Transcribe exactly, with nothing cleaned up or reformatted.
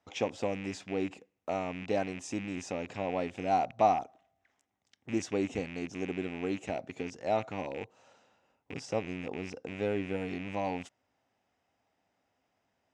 workshops on this week um, down in Sydney, so I can't wait for that. But this weekend needs a little bit of a recap because alcohol was something that was very, very involved.